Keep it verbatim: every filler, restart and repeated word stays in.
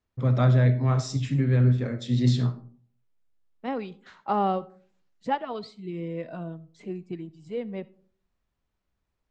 Partage avec moi si tu devais me faire une suggestion. Ben oui, euh, j'adore aussi les euh, séries télévisées, mais